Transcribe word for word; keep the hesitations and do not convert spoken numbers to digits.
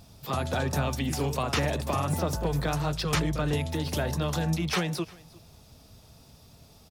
Fragt Alter, wieso war der Advanced aus Bunker? Hat schon überlegt, dich gleich noch in die Train zu